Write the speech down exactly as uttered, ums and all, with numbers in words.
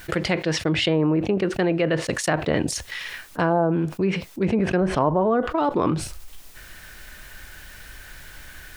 protect us from shame. We think it's going to get us acceptance. Um, we we think it's going to solve all our problems.